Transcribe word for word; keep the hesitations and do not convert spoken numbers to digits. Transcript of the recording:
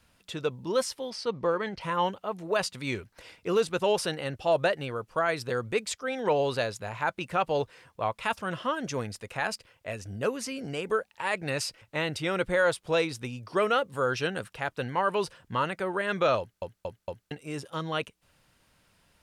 to the blissful suburban town of Westview. Elizabeth Olsen and Paul Bettany reprise their big screen roles as the happy couple, while Catherine Hahn joins the cast as nosy neighbor Agnes, and Teyonah Parris plays the grown-up version of Captain Marvel's Monica Rambeau. Is unlike